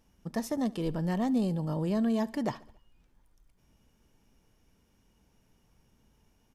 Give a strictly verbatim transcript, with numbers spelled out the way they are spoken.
持たせなければならねえのが親の役だ。